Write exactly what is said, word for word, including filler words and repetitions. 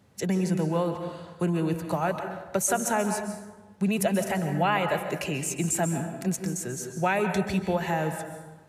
enemies of the world when we're with God. But sometimes we need to understand why that's the case in some instances. Why do people have